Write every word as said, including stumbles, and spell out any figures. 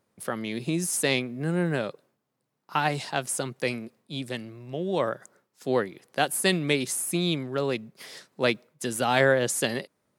from you. He's saying, no, no, no, I have something even more for you. That sin may seem really like desirous and